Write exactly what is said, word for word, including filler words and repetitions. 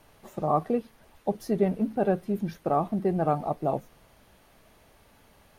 Fraglich, ob sie den imperativen Sprachen den Rang ablaufen.